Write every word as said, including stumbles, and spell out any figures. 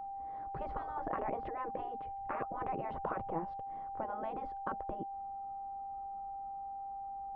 Please follow us at our Instagram page at Wander Ears Podcast for the latest update.